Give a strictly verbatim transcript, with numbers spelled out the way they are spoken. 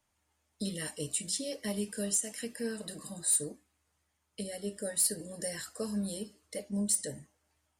Il a étudié à l'école Sacré-Cœur de Grand-Sault et à l'école secondaire Cormier d'Edmundston.